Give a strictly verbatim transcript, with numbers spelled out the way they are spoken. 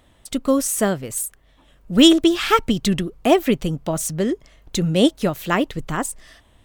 to service. We'll be happy to do everything possible to make your flight with us